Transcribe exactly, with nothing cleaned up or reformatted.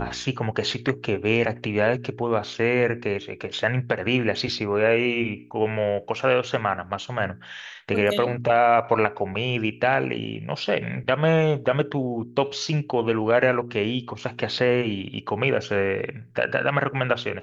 así como que sitios que ver, actividades que puedo hacer, que, se- que sean imperdibles, así, si voy ahí como cosa de dos semanas, más o menos. Te quería Ok. preguntar por la comida y tal, y no sé, dame, dame tu top cinco de lugares a los que ir, cosas que hacer y, y comidas, eh, da- da- dame recomendaciones.